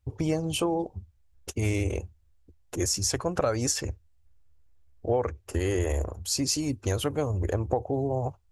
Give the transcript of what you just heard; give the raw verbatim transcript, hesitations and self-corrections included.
Pienso que, que sí se contradice, porque sí, sí, pienso que es un poco